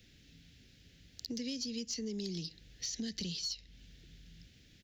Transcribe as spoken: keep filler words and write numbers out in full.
Две девицы на мели смотреть.